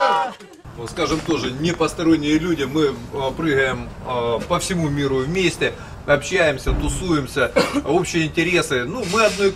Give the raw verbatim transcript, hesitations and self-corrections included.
Ну, скажем, тоже не посторонние люди, мы прыгаем по всему миру вместе, общаемся, тусуемся, общие интересы. Ну, мы одной